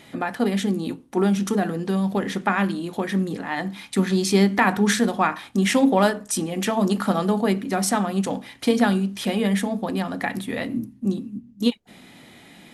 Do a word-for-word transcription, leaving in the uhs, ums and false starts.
吧，特别是你不论是住在伦敦，或者是巴黎，或者是米兰，就是一些大都市的话，你生活了几年之后，你可能都会比较向往一种偏向于田园生活那样的感觉。你你